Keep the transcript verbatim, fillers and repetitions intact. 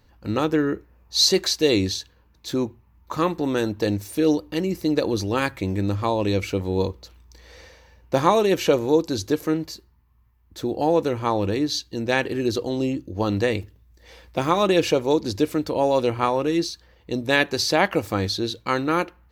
another six days to complement and fill anything that was lacking in the holiday of Shavuot. The holiday of Shavuot is different to all other holidays in that it is only one day. The holiday of Shavuot is different to all other holidays in that the sacrifices are not